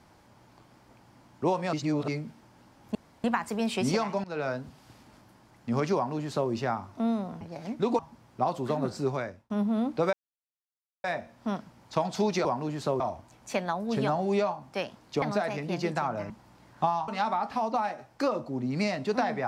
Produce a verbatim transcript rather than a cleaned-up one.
如果没有 C C T V， 你把这边学起来。你用功的人，你回去网络去搜一下。嗯，如果老祖宗的智慧，嗯哼，对不对？对，嗯，从初九网络去搜，潜龙勿用，潜龙勿用，对，迥在田地见大人。啊，你要把它套在个股里面，就代表。